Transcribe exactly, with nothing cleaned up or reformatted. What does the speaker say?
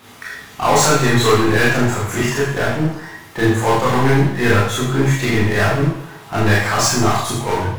Außerdem sollen Eltern verpflichtet werden, den Forderungen ihrer zukünftigen Erben an der Kasse nachzukommen.